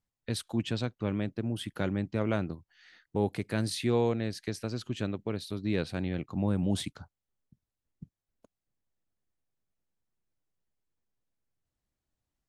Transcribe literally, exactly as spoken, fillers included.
escuchas actualmente musicalmente hablando? ¿O qué canciones, qué estás escuchando por estos días a nivel como de música?